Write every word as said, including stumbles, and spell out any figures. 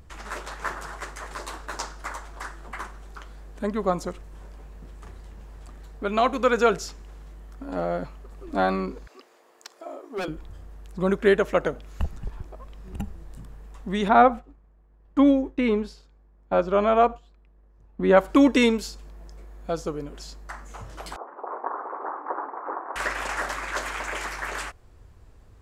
Thank you, Khan sir. Well, now to the results. Uh, and uh, well, it's going to create a flutter. We have two teams as runner-ups. We have two teams as the winners.